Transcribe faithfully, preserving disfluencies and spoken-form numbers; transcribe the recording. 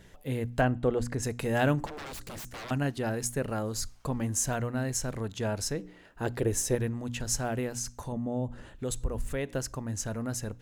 Eh, tanto los que se quedaron como los que estaban allá desterrados comenzaron a desarrollarse, a crecer en muchas áreas, como los profetas comenzaron a ser